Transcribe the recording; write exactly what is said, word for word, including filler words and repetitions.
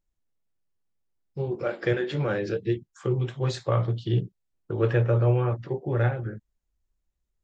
Pô, bacana demais. E foi muito bom esse papo aqui. Eu vou tentar dar uma procurada